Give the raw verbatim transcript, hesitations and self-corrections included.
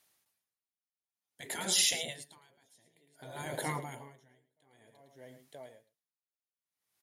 Because she is diabetic, a low-carbohydrate diet.